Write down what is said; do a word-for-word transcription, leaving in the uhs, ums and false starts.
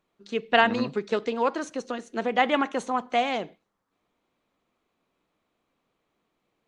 que para uhum. mim, porque eu tenho outras questões, na verdade é uma questão até